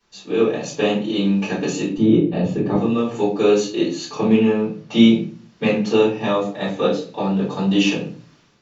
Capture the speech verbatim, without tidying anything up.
will expand in capacity as the government focuses its community mental health efforts on the condition.